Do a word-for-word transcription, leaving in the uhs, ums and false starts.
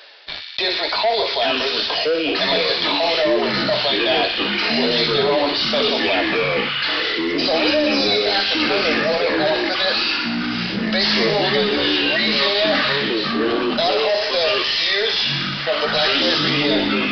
different cola flappers, and like the Kono and stuff like that, will make their own special flapper. So we don't really have to put a water on for this. Basically what we're going to do is refill, unhook the ears from the Black Bear.